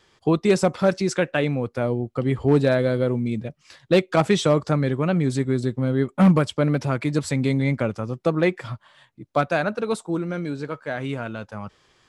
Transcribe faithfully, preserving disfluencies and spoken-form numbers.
होती है, सब हर चीज का टाइम होता है, वो कभी हो जाएगा अगर उम्मीद है। लाइक काफी शौक था मेरे को ना म्यूजिक व्यूजिक में भी बचपन में था कि जब सिंगिंग विंगिंग करता था तब लाइक पता है ना तेरे को स्कूल में म्यूजिक का क्या ही हालत है।